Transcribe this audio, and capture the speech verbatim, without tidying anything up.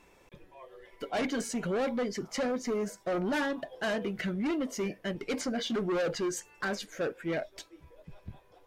The agency coordinates activities on land and in community and international waters as appropriate.